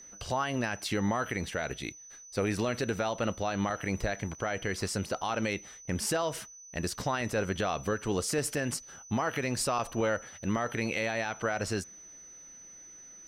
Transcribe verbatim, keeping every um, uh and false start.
applying that to your marketing strategy. So he's learned to develop and apply marketing tech and proprietary systems to automate himself and his clients out of a job. Virtual assistants, marketing software, and marketing A I apparatuses.